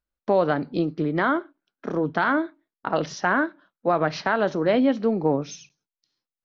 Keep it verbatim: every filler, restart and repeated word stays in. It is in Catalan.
Poden inclinar, rotar, alçar o abaixar les orelles d'un gos.